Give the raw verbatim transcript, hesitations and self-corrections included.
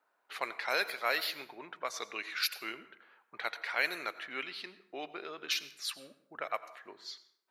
von kalkreichem Grundwasser durchströmt und hat keinen natürlichen oberirdischen Zu- oder Abfluss.